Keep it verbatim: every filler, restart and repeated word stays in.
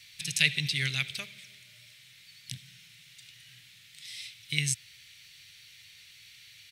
to type into your laptop is